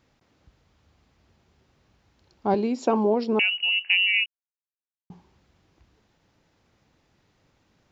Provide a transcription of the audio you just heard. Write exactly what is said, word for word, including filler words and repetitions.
алиса можно